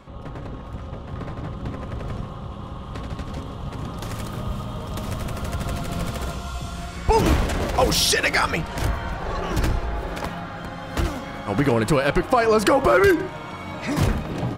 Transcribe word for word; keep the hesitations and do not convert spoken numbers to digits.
Boom! Oh shit, it got me! Oh, we going into an epic fight. Let's go, baby!